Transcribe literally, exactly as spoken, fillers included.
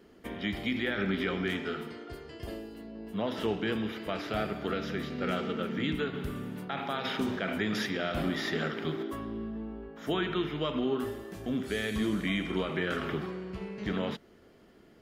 de Guilherme de Almeida. Nós soubemos passar por essa estrada da vida a passo cadenciado e certo. Foi-nos o amor um velho livro aberto, que nós